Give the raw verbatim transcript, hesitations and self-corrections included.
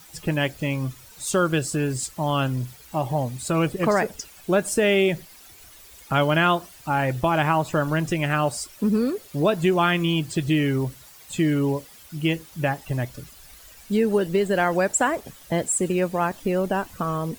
connecting services on a home. So if, if correct. Let's say I went out, I bought a house or I'm renting a house. Mm-hmm. What do I need to do to get that connected? You would visit our website at city of rock hill dot com